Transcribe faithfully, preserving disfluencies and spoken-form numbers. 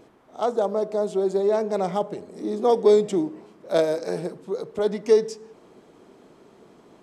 As the Americans will say, it ain't going to happen. He's not going to uh, predicate